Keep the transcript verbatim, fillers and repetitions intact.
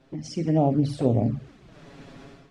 sydd yn ofn sôn.